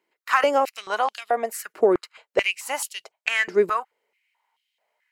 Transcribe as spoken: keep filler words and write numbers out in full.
cutting off the little government support that existed and revoking